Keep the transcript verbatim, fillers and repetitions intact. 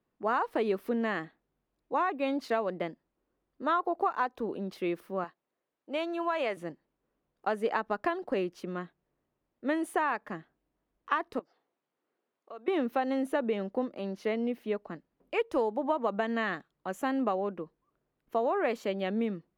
W'afa yafunu a, w'adwen kyerɛ wo dan. Ma akokɔ ato nkyerefo a, n'enyiwa yɛ dzen. Ɔdze apakan kɔ ekyima. Me nsa aka. Ato. Obi mfa ne nsa benkum nkyerɛ ne fie kwan. Ito bobɔ baba no a, ɔsan ba wo do. Fa wo werɛ hyɛ Nyame mu.